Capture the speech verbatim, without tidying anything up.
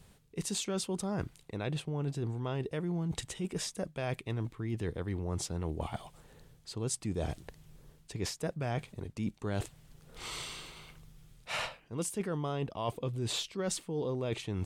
it's a stressful time. And I just wanted to remind everyone to take a step back and a breather every once in a while. So let's do that. Take a step back and a deep breath. And let's take our mind off of the stressful elections